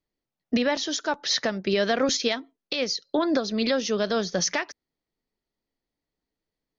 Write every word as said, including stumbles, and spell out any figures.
Diversos cops campió de Rússia, és un dels millors jugadors d'escacs de la història.